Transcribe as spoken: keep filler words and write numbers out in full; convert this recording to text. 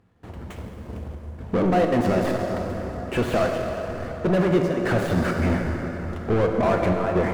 Well, lightning's like, she'll start, but never gets any custom from here. Or Mark either.